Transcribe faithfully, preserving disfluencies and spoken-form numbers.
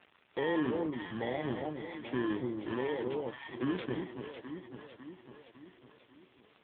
Early morning to late evening.